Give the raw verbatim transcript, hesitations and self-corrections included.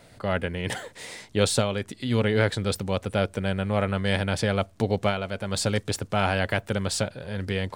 Gardeniin, jossa olit juuri yhdeksäntoista vuotta täyttäneenä nuorena miehenä siellä puku päällä vetämässä lippistä päähän ja kättelemässä N B A:n